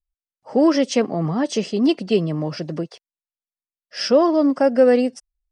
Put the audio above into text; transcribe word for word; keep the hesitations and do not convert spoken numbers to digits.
Хуже, чем у мачехи, нигде не может быть. Шел он, как говорится,